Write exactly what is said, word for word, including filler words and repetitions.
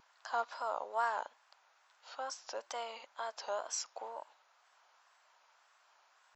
Couple one. First day at school.